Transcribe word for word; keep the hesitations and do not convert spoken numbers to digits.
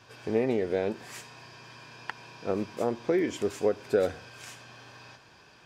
in any event, I'm, I'm pleased with what uh,